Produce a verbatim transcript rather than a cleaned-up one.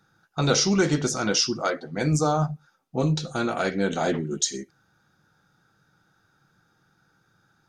An der Schule gibt es eine schuleigene Mensa und eine eigene Leihbibliothek.